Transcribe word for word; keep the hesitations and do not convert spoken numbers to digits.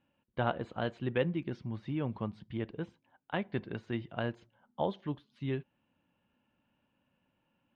Da es als lebendiges Museum konzipiert ist, eignet es sich als Ausflugsziel.